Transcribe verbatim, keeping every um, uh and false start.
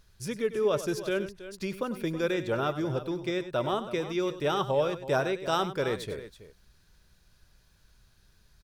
Executive assistant Stephen ફિંગરે જણાવ્યું હતું કે તમામ કેદીઓ ત્યાં હોય ત્યારે કામ કરે છે.